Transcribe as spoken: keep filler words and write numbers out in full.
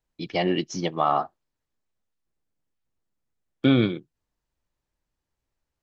一篇日记吗？嗯。